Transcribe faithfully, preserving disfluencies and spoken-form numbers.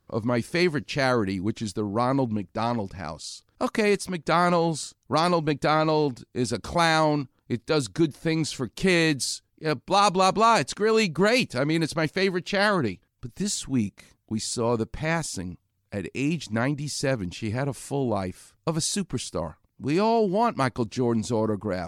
of my favorite charity, which is the Ronald McDonald House. Okay, it's McDonald's. Ronald McDonald is a clown. It does good things for kids. Yeah, blah, blah, blah. It's really great. I mean, it's my favorite charity. But this week, we saw the passing at age ninety-seven. She had a full life of a superstar. We all want Michael Jordan's autograph.